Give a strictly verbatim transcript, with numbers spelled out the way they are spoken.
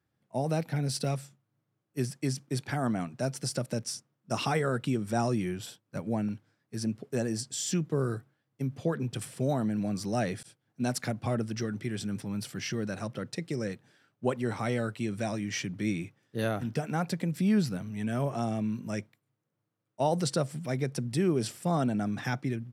all that kind of stuff is is is paramount. That's the stuff that's the hierarchy of values that one is imp- that is super important to form in one's life. And that's kind of part of the Jordan Peterson influence for sure, that helped articulate what your hierarchy of values should be. Yeah. And not to confuse them, you know, um, like all the stuff I get to do is fun and I'm happy to